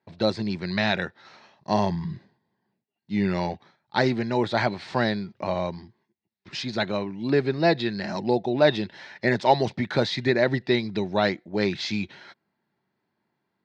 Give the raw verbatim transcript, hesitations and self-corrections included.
doesn't even matter. Um, you know, I even noticed I have a friend, um, she's like a living legend now, local legend, and it's almost because she did everything the right way. She